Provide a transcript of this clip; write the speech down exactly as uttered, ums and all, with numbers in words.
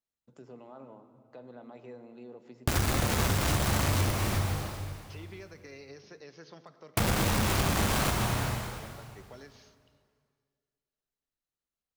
Te solo algo, en cambio la magia de un libro físico. Sí, fíjate que ese, ese es un factor que... ¿Cuál es